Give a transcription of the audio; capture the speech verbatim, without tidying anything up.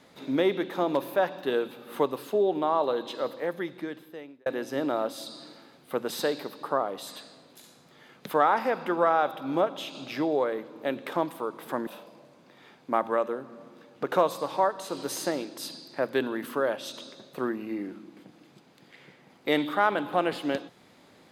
may become effective for the full knowledge of every good thing that is in us for the sake of Christ. For I have derived much joy and comfort from you, my brother, because the hearts of the saints have been refreshed through you. In Crime and Punishment,